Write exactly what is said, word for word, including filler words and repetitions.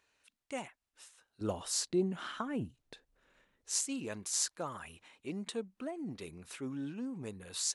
Depth lost in height. Sea and sky interblending through luminous